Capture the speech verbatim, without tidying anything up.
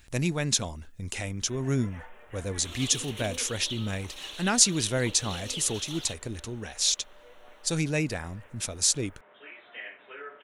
Then he went on and came to a room where there was a beautiful bed freshly made, and as he was very tired, he thought he would take a little rest. So he lay down and fell asleep.